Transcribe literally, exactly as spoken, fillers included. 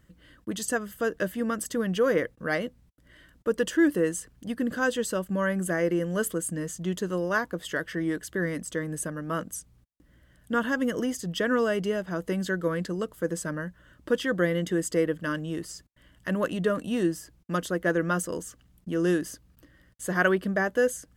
We just have a, f- a few months to enjoy it, right? But the truth is, you can cause yourself more anxiety and listlessness due to the lack of structure you experience during the summer months. Not having at least a general idea of how things are going to look for the summer puts your brain into a state of non-use. And what you don't use, much like other muscles, you lose. So how do we combat this?